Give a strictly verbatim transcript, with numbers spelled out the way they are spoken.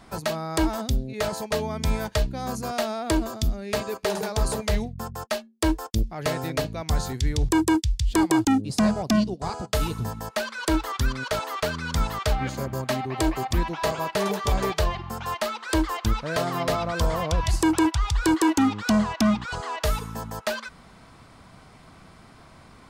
E assombrou a minha casa. E depois ela sumiu, a gente nunca mais se viu. Chama, isso é bonde do gato preto. Isso é bonde do gato preto pra bater um paredão. É a Ana Laura Lopes.